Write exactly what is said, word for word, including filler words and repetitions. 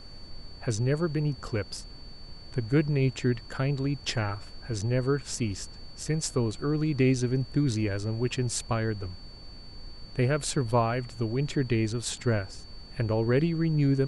has never been eclipsed. The good-natured, kindly chaff has never ceased since those early days of enthusiasm which inspired them. They have survived the winter days of stress, and already renew themselves